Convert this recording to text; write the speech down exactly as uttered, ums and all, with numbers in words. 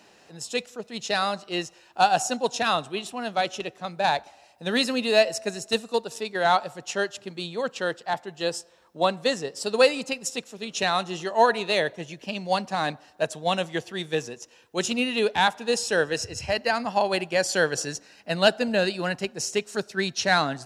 And the Stick for Three Challenge is a simple challenge. We just want to invite you to come back. And the reason we do that is because it's difficult to figure out if a church can be your church after just one visit. So the way that you take the Stick for Three Challenge is you're already there because you came one time. That's one of your three visits. What you need to do after this service is head down the hallway to guest services and let them know that you want to take the Stick for Three Challenge.